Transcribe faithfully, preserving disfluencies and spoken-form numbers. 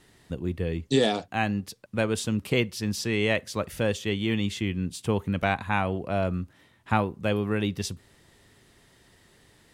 that we do. Yeah. And there were some kids in C E X, like first year uni students, talking about how um, how they were really disappointed